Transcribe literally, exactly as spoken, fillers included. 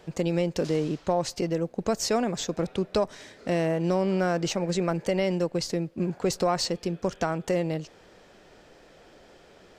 Mantenimento dei posti e dell'occupazione, ma soprattutto eh, non, diciamo così, mantenendo questo, questo asset importante nel